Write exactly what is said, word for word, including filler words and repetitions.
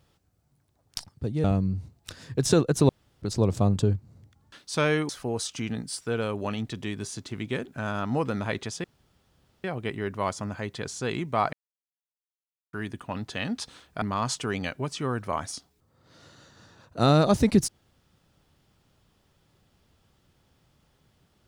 but yeah, um, it's a it's a lot, it's a lot of fun too. So for students that are wanting to do the certificate, uh, more than the H S C, yeah, I'll get your advice on the H S C, but through the content and mastering it, what's your advice? Uh, I think it's